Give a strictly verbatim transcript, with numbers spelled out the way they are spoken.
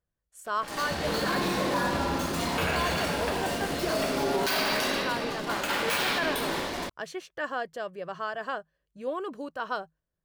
साहाय्यं अशिष्टः च व्यवहारः योऽनुभूतः